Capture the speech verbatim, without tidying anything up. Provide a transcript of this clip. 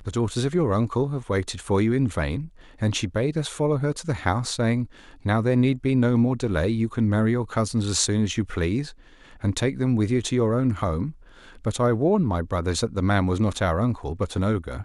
The daughters of your uncle have waited for you in vain, and she bade us follow her to the house, saying, Now there need be no more delay, you can marry your cousins as soon as you please, and take them with you to your own home. But I warned my brothers that the man was not our uncle, but an ogre.